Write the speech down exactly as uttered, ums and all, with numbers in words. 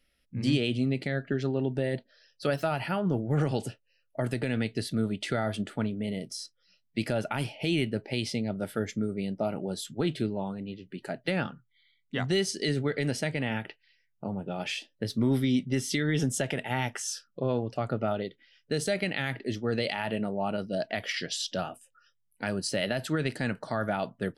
mm-hmm. de-aging the characters a little bit. So I thought, how in the world are they going to make this movie two hours and twenty minutes? Because I hated the pacing of the first movie and thought it was way too long and needed to be cut down. Yeah. This is where in the second act, oh my gosh, this movie, this series in second acts. Oh, we'll talk about it. The second act is where they add in a lot of the extra stuff, I would say. That's where they kind of carve out their